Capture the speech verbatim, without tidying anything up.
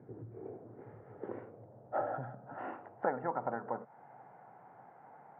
最後評価されるポイント。